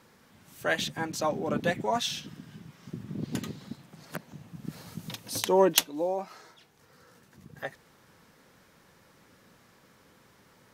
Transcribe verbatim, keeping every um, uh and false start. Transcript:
fresh and saltwater deck wash, storage galore.